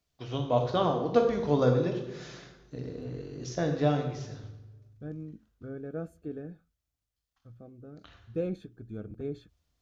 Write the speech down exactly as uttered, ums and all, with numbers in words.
Uzun baksana, o da büyük olabilir. Ee, sence hangisi? Ben böyle rastgele kafamda D şıkkı diyorum. D şıkkı.